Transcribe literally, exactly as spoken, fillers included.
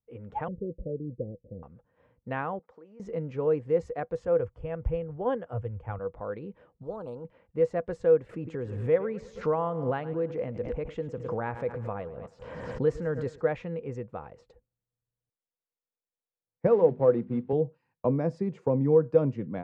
encounter party dot com. Now, please enjoy this episode of Campaign one of Encounter Party. Warning, this episode features very strong language and depictions of graphic violence. Listener discretion is advised. Hello, party people. A message from your dungeon master.